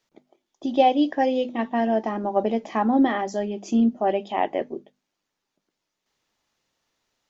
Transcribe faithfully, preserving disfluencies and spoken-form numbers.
دیگری کار یک نفر را در مقابل تمام اعضای تیم پاره کرده بود.